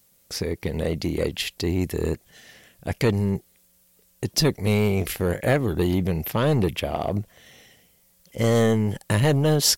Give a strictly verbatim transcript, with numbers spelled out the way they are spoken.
and A D H D that I couldn't, it took me forever to even find a job, and I had no